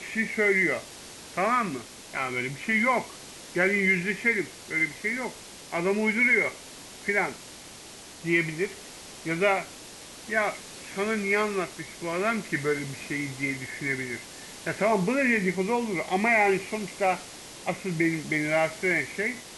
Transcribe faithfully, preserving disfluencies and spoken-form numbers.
kişi söylüyor. Tamam mı? Yani böyle bir şey yok. Gelin yüzleşelim. Böyle bir şey yok. Adam uyduruyor filan diyebilir. Ya da ya sana niye anlatmış bu adam ki böyle bir şey diye düşünebilir. Ya tamam, bu da dedikodu olur ama yani sonuçta asıl beni, beni rahatsız eden şey